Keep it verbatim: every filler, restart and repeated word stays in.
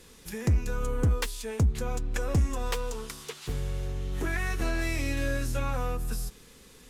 Then the road shake up the most. We're the leaders of the